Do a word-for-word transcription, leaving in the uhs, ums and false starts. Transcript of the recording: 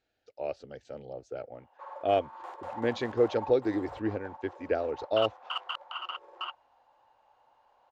It's awesome. My son loves that one. Um, mention Coach Unplugged, they'll give you three hundred fifty dollars off.